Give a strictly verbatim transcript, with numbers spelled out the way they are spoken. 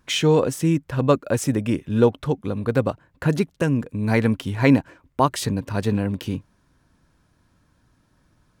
ꯁꯣ ꯑꯁꯤ ꯊꯕꯛ ꯑꯁꯤꯗꯒꯤ ꯂꯧꯊꯣꯛꯂꯝꯒꯗꯕ ꯈꯖꯤꯛꯇꯪ ꯉꯥꯏꯔꯝꯈꯤ ꯍꯥꯏꯅ ꯄꯥꯛ ꯁꯟꯅ ꯊꯥꯖꯅꯔꯝꯈꯤ꯫